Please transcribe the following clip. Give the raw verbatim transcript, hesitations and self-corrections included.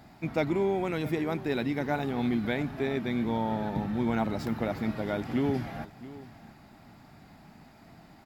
Santa Cruz, bueno, yo fui ayudante de la Liga acá el año dos mil veinte, tengo muy buena relación con la gente acá del club.